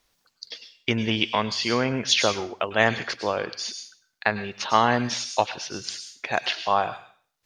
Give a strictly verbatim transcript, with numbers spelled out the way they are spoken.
In the ensuing struggle a lamp explodes, and the "Times" offices catch fire.